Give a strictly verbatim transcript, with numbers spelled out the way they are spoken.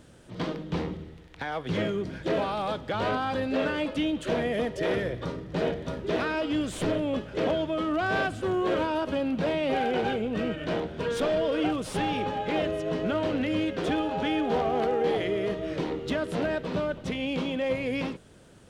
Have you forgotten nineteen twenty? How you swooned over us, Robin Bang? So you see, it's no need to be worried. Just let the teenage